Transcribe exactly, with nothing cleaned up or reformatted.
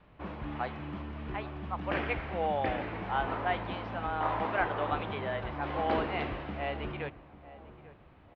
はい。はい、まあ、これ結構、あの、最近その、僕らの動画見ていただいて、加工をね、えーできるように